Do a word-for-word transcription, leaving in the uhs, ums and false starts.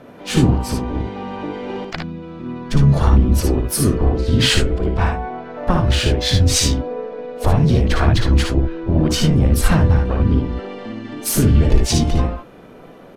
戍卒。中华民族自古以水为伴，傍水生息，繁衍传承出五千年灿烂文明。岁月的积淀，